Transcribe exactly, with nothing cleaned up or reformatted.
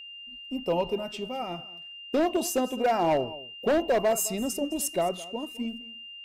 Então, alternativa A. Tanto o Santo Graal quanto a vacina são buscados com afinco.